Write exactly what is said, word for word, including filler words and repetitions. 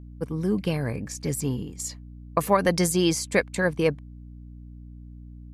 with Lou Gehrig's disease, before the disease stripped her of the ability